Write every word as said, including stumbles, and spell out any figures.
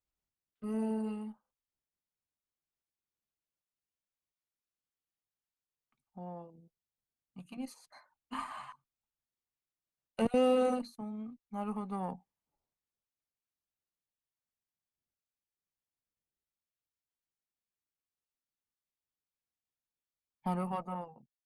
へえ。はあ。イギリスええ、そんなるほど。なるほど。